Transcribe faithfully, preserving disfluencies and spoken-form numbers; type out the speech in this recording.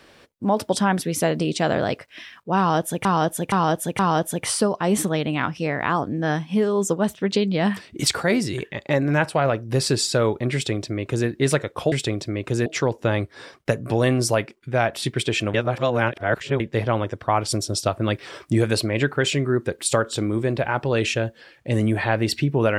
multiple times we said to each other, like, wow, it's like, oh, it's like, oh, it's like, oh, it's like so isolating out here out in the hills of West Virginia. It's crazy. And that's why like this is so interesting to me, because it is like a culture interesting to me because it's a cultural thing that blends like that superstition of, yeah, that actually they hit on like the Protestants and stuff. And like you have this major Christian group that starts to move into Appalachia, and then you have these people that are